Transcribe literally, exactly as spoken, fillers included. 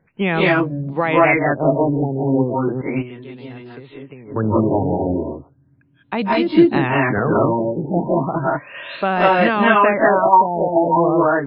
You know, yeah, right, right at the moment. I didn't ask, but no, no,